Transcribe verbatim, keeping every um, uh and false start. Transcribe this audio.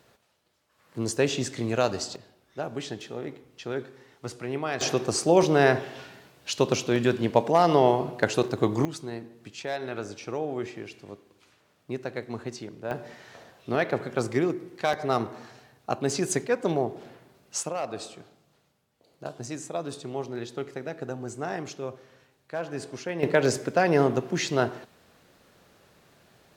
в настоящей искренней радости. Да, обычно человек, человек воспринимает что-то сложное, что-то, что идет не по плану, как что-то такое грустное, печальное, разочаровывающее, что вот не так, как мы хотим. Да? Но Яков как раз говорил, как нам относиться к этому с радостью. Да, относиться с радостью можно лишь только тогда, когда мы знаем, что каждое искушение, каждое испытание, оно допущено